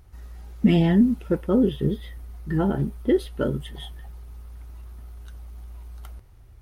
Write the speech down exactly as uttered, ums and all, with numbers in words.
Man proposes, God disposes.